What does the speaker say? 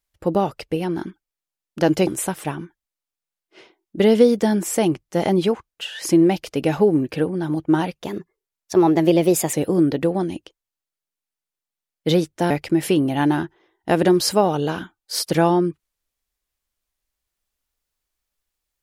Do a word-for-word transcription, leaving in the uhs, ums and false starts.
på bakbenen. Den tyngsa fram. Bredvid den sänkte en hjort sin mäktiga hornkrona mot marken, som om den ville visa sig underdånig. Rita rök med fingrarna över de svala, stramt